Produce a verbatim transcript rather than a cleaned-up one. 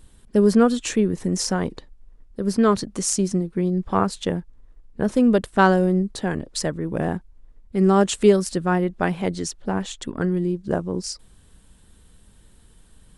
There was not a tree within sight. There was not at this season a green pasture, nothing but fallow and turnips everywhere, in large fields divided by hedges plashed to unrelieved levels.